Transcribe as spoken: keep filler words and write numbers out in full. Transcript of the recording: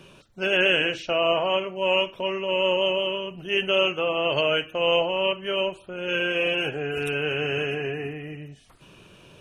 They shall walk alone in the light of your face.